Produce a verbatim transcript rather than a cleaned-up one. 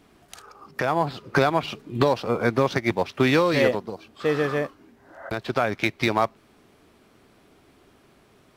Quedamos, quedamos dos, eh, dos equipos, tú y yo sí. y otros dos. Sí, sí, sí. Me ha chutado el kit, tío, me ha...